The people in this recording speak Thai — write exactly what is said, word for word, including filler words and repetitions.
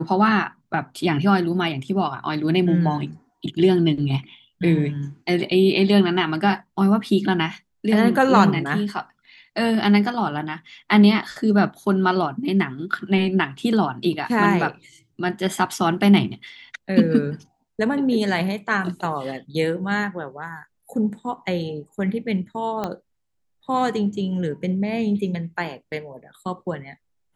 เพราะว่าแบบอย่างที่ออยรู้มาอย่างที่บอกอะออยรู้ในอืมุมมมองอีกอีกเรื่องหนึ่งไงเออือมไอไอไอเรื่องนั้นอะมันก็ออยว่าพีคแล้วนะเรื่อันองนั้นก็หลเรื่อองนนะนั้นที่เขาเอออันนั้นก็หลอนแล้วนะอันเนี้ยคือแบบคนมาหลอนในหนังในหนังที่หลอนอีกอะใช่มันแบบมันจะซับซ้อนไปไหนเนี่ย เออแล้วมันมีอะไรให้ตามต่อแบบเยอะมากแบบว่าคุณพ่อไอคนที่เป็นพ่อพ่อจริงๆหรือเป็นแม่จริงๆมันแปลกไปหมดอะครอบครัวเนี้ย